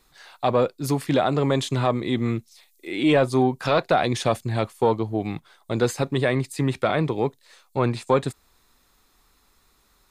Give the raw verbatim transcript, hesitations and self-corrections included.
Aber so viele andere Menschen haben eben eher so Charaktereigenschaften hervorgehoben. Und das hat mich eigentlich ziemlich beeindruckt. Und ich wollte